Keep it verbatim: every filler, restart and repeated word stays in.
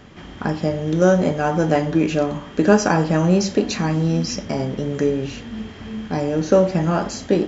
I can learn another language lor because I can only speak Chinese and English I also cannot speak